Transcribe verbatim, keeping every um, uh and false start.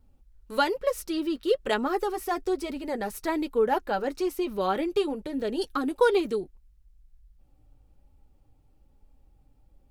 One plus టీవీకి ప్రమాదవశాత్తు జరిగిన నష్టాన్ని కూడా కవర్ చేసే వారంటీ ఉంటుందని అనుకోలేదు.